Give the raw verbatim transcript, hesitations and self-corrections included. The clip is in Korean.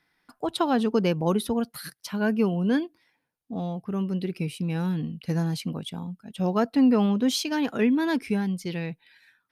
딱 꽂혀 가지고 내 머릿속으로 탁 자각이 오는 어 그런 분들이 계시면 대단하신 거죠. 그러니까 저 같은 경우도 시간이 얼마나 귀한지를